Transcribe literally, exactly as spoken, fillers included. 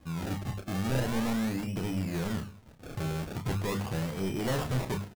Bah non, non, il brille. Euh, peut-être. Et, et là, je pense que